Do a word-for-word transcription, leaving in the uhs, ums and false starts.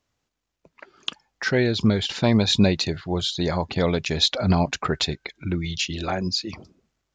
Trea's most famous native was the archaeologist and art critic Luigi Lanzi.